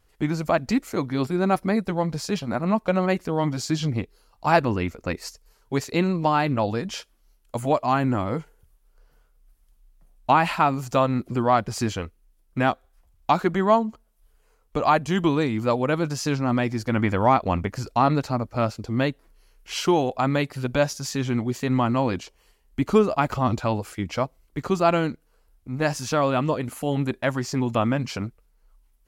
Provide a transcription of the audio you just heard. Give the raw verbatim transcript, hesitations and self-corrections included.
Because if I did feel guilty, then I've made the wrong decision, and I'm not going to make the wrong decision here. I believe, at least. Within my knowledge of what I know, I have done the right decision. Now, I could be wrong, but I do believe that whatever decision I make is going to be the right one, because I'm the type of person to make sure I make the best decision within my knowledge. Because I can't tell the future, because I don't necessarily, I'm not informed in every single dimension,